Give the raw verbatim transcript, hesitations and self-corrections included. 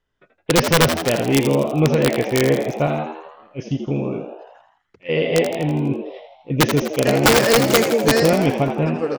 Tres horas perdido, no sabía qué hacer, estaba así como eh, en- en- desesperado, Es que, así, es que y todavía me faltan, perdón,